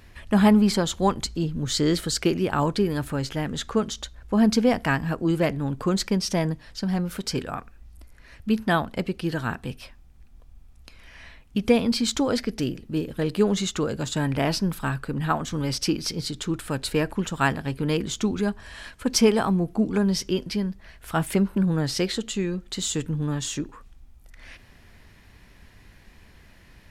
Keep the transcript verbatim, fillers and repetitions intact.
når han viser os rundt i museets forskellige afdelinger for islamisk kunst, hvor han til hver gang har udvalgt nogle kunstgenstande, som han vil fortælle om. Mit navn er Birgitte Rahbek. I dagens historiske del vil religionshistoriker Søren Lassen fra Københavns Universitets Institut for Tværkulturelle og Regionale Studier fortælle om mogulernes Indien fra femten seksogtyve til sytten nul syv.